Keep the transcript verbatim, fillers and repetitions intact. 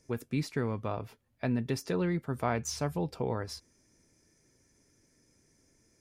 with bistro above, and the distillery provides several tours.